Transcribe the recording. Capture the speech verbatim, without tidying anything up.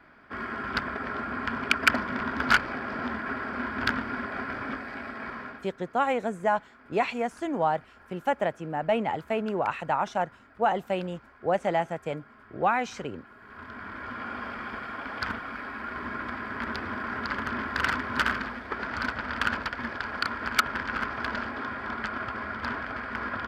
في قطاع غزة يحيى السنوار في الفترة ما بين ألفين وأحد عشر وألفين وثلاثة وعشرين.